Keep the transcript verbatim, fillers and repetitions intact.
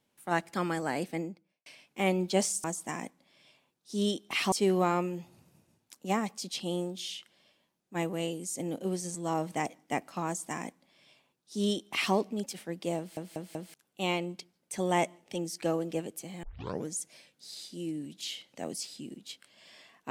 reflect on my life and and just as that he helped to um yeah to change my ways, and it was his love that that caused that. He helped me to forgive and to let things go and give it to him. That was huge. That was huge.